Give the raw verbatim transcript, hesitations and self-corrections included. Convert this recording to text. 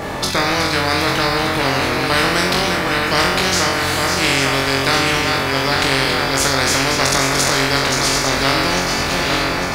Estamos llevando a cabo con mayor evento de parques y los de Daniel, la verdad que les agradecemos bastante esta ayuda que nos están dando.